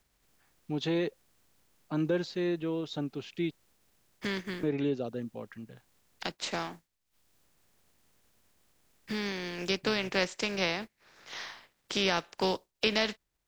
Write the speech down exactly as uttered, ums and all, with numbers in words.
मुझे अंदर से जो संतुष्टि हम्म हम्म। मेरे लिए ज्यादा इम्पोर्टेंट है। अच्छा। हम्म, ये तो इंटरेस्टिंग है कि आपको इनर